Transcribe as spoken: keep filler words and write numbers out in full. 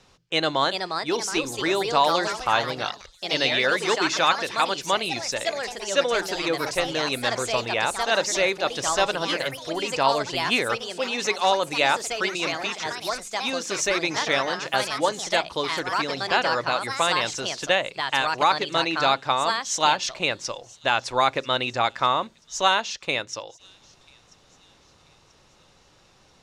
In a month, in a month you'll, in a month, see, see real, real dollars, dollars piling up. In, in a, a year, you'll be shocked at how much money you saved. Similar to the over ten million members on the app that have saved up to seven hundred forty dollars a year when using all of the app's premium features. Use the Savings Challenge as one step closer to feeling better about your finances today at rocketmoney.com slash cancel. That's rocketmoney.com slash cancel.